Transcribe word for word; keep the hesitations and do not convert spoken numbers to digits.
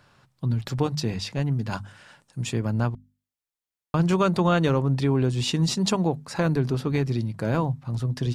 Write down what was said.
오늘 두 번째 시간입니다. 잠시 후에 만나보고 한 주간 동안 여러분들이 올려주신 신청곡 사연들도 소개해드리니까요. 방송 들으시